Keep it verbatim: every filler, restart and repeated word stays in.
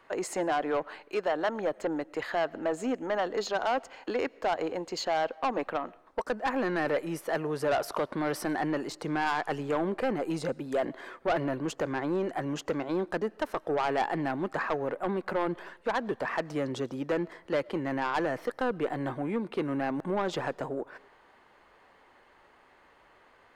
السيناريو إذا لم يتم اتخاذ مزيد من الإجراءات لإبطاء انتشار أوميكرون. وقد أعلن رئيس الوزراء سكوت موريسون أن الاجتماع اليوم كان إيجابيا، وأن المجتمعين المجتمعين قد اتفقوا على أن متحور أوميكرون يعد تحديا جديدا، لكننا على ثقة بأنه يمكننا مواجهته.